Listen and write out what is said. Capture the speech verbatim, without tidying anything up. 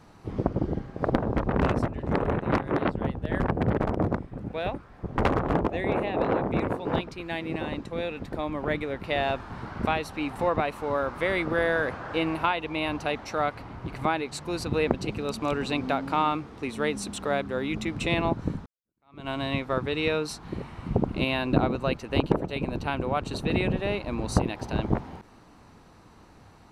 Passenger trailer, there it is right there. Well, there you have it, a beautiful nineteen ninety-nine Toyota Tacoma regular cab, five-speed four by four, very rare, in high demand type truck. You can find it exclusively at meticulous motors inc dot com. Please rate and subscribe to our YouTube channel, comment on any of our videos, and I would like to thank you for taking the time to watch this video today, and we'll see you next time.